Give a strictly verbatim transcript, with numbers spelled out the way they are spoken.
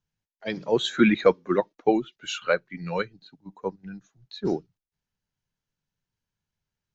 Ein ausführlicher Blogpost beschreibt die neu hinzugekommenen Funktionen.